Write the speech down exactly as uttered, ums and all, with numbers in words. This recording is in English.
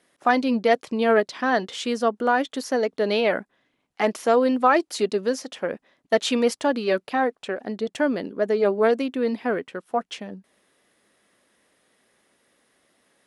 Finding death near at hand, she is obliged to select an heir, and so invites you to visit her, that she may study your character and determine whether you are worthy to inherit her fortune.